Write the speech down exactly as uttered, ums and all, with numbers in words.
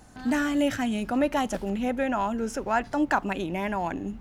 ได้เลยค่ะยังไงก็ไม่ไกลจากกรุงเทพด้วยเนาะรู้สึกว่าต้องกลับมาอีกแน่นอน